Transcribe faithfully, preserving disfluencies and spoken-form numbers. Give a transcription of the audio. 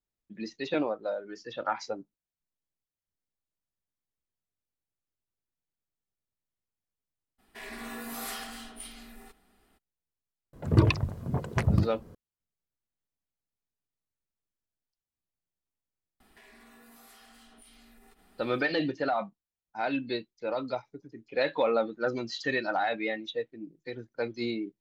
البلاي ستيشن ولا البلاي ستيشن احسن؟ بالظبط. طب بما انك بتلعب، هل بترجح فكره الكراك ولا بت- لازم تشتري الالعاب؟ يعني شايف ان فكره الكراك دي